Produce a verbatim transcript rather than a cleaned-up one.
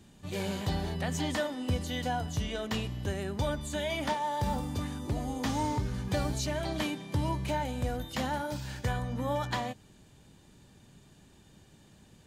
Yeah, 但始终也知道，只有你对我最好。呜呼，都墙离不开油条，让我爱。